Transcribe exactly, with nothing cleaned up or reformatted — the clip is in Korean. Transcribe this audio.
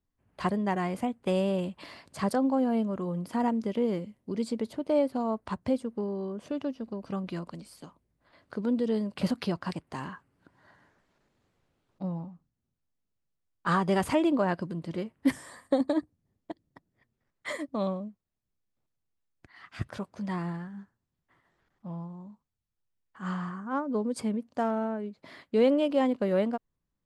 다른 나라에 살 때 자전거 여행으로 온 사람들을 우리 집에 초대해서 밥 해주고 술도 주고 그런 기억은 있어. 그분들은 계속 기억하겠다. 어. 아, 내가 살린 거야, 그분들을. 어. 아, 그렇구나. 어. 아, 아, 너무 재밌다. 여행 얘기하니까 여행 가